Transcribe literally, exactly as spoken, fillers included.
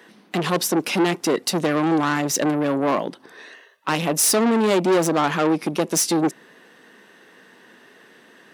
and helps them connect it to their own lives and the real world. I had so many ideas about how we could get the students